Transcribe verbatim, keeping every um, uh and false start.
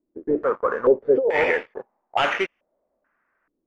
Prefer করেন, অভ্যেস হয়ে গেছে। আজকে